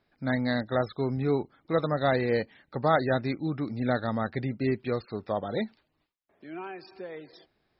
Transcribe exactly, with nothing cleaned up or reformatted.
နိုင်ငံ Glasgow မြို့ ကုလသမဂ္ဂရဲ့ ကမ္ဘာ့ရာသီဥတုညီလာခံမှာ ကတိပေးပြောဆိုသွားပါတယ်။